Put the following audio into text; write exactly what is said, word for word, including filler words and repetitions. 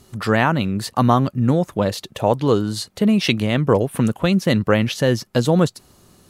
drownings among Northwest toddlers. Tanisha Gambrell from the Queensland branch says as almost